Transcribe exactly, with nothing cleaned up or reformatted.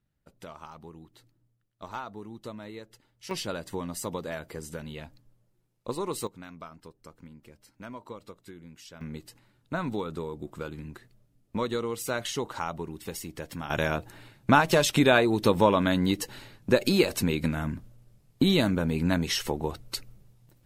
a háborút. A háborút, amelyet sose lett volna szabad elkezdenie. Az oroszok nem bántottak minket, nem akartak tőlünk semmit, nem volt dolguk velünk. Magyarország sok háborút veszített már el. Mátyás király óta valamennyit, de ilyet még nem. Ilyenbe még nem is fogott.